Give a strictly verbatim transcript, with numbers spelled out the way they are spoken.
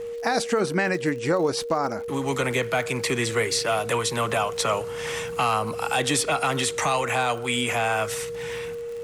Astros manager Joe Espada. We were going to get back into this race. Uh, there was no doubt. So um, I just, I'm just proud how we have